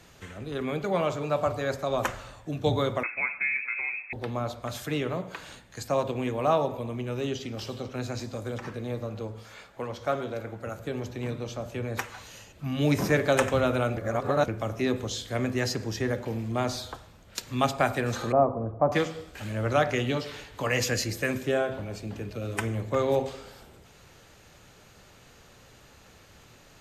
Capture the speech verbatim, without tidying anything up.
Y el momento cuando la segunda parte ya estaba un poco, de, un poco más, más frío, ¿no? Que estaba todo muy igualado con dominio de ellos, y nosotros con esas situaciones que he tenido, tanto con los cambios de recuperación, hemos tenido dos acciones muy cerca de poder adelante. Ahora el partido pues realmente ya se pusiera con más, más para hacia nuestro lado, con espacios. También es verdad que ellos, con esa existencia, con ese intento de dominio de juego,